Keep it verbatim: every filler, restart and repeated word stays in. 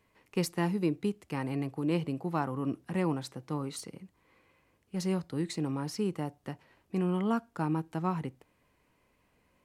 Kestää hyvin pitkään ennen kuin ehdin kuvaruudun reunasta toiseen. Ja se johtuu yksinomaan siitä, että minun on lakkaamatta vahdit